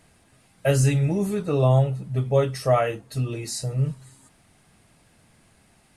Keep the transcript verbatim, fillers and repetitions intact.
As they moved along, the boy tried to listen.